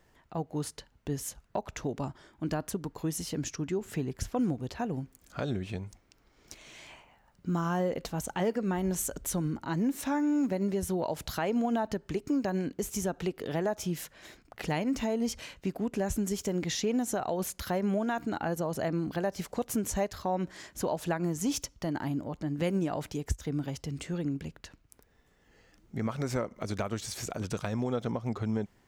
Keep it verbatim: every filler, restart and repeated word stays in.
August bis Oktober. Und dazu begrüße ich im Studio Felix von Mobit. Hallo. Hallöchen. Mal etwas Allgemeines zum Anfang. Wenn wir so auf drei Monate blicken, dann ist dieser Blick relativ kleinteilig. Wie gut lassen sich denn Geschehnisse aus drei Monaten, also aus einem relativ kurzen Zeitraum, so auf lange Sicht denn einordnen, wenn ihr auf die extreme Rechte in Thüringen blickt? Wir machen das ja, also dadurch, dass wir es alle drei Monate machen, können wir